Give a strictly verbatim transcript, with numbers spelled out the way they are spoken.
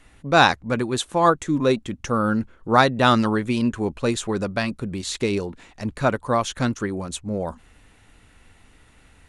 back, but it was far too late to turn, ride down the ravine to a place where the bank could be scaled, and cut across country once more.